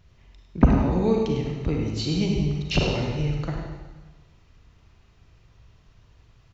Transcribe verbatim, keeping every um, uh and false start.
биология поведения человека